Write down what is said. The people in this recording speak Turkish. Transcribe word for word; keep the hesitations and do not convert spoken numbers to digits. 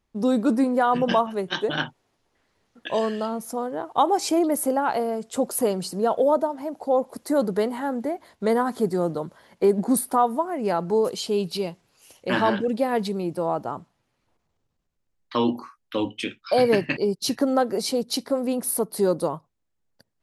Duygu dünyamı mahvetti. Ondan sonra ama şey mesela e, çok sevmiştim. Ya o adam hem korkutuyordu beni hem de merak ediyordum. E, Gustav var ya bu şeyci. E, Aha, hamburgerci miydi o adam? tavuk, tavukçu. Evet, e, chicken nug- şey chicken wings satıyordu.